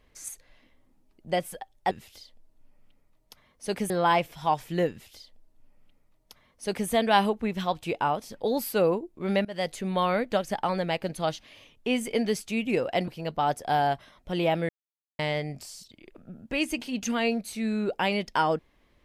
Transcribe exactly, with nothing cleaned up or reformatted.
That's lived. So, life half lived. So, Cassandra, I hope we've helped you out. Also, remember that tomorrow, Doctor Elna McIntosh is in the studio and talking about uh, polyamory and basically trying to iron it out.